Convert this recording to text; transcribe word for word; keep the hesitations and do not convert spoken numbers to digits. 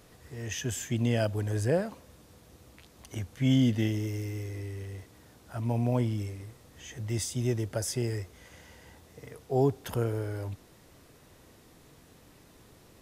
Et je suis né à Buenos Aires. Et puis, des... à un moment, j'ai décidé de passer autre,